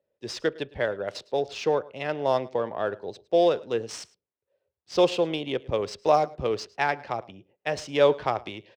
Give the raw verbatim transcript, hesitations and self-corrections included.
descriptive paragraphs, both short and long form articles, bullet lists, social media posts, blog posts, ad copy, S E O copy,